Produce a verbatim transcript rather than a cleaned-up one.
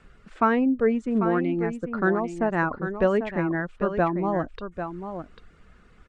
Fine breezy morning as the Colonel set out with Billy Traynor for Belmullet.